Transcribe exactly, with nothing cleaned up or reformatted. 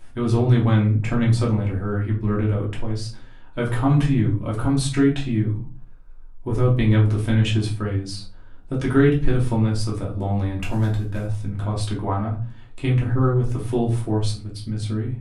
It was only when, turning suddenly to her, he blurted out twice, "I've come to you, I've come straight to you," without being able to finish his phrase, that the great pitifulness of that lonely and tormented death in Costaguana came to her with the full force of its misery.